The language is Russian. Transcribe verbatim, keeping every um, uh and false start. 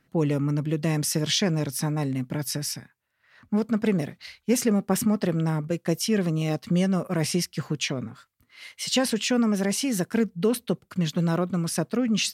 поля мы наблюдаем совершенно иррациональные процессы. Вот, например, если мы посмотрим на бойкотирование и отмену российских ученых. Сейчас ученым из России закрыт доступ к международному сотрудничеству